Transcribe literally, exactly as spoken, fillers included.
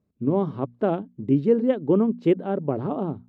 ᱱᱚᱣᱟ ᱦᱟᱯᱛᱟ ᱰᱤᱡᱮᱞ ᱨᱮᱭᱟᱜ ᱜᱚᱱᱚᱝ ᱪᱮᱫ ᱟᱨ ᱵᱟᱲᱦᱟᱜᱼᱟ?